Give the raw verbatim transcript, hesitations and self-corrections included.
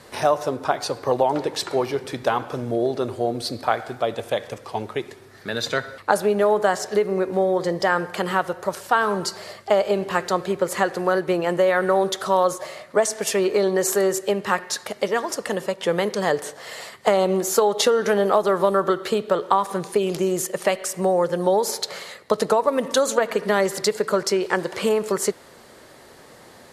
Health impacts of prolonged exposure to damp and mould in homes impacted by defective concrete. Minister. As we know that living with mould and damp can have a profound uh, impact on people's health and well-being, and they are known to cause respiratory illnesses, impact. It also can affect your mental health. Um, so children and other vulnerable people often feel these effects more than most. But the government does recognise the difficulty and the painful situation.